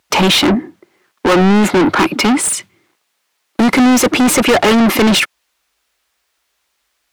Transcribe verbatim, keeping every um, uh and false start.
meditation or movement practice, you can use a piece of your own finished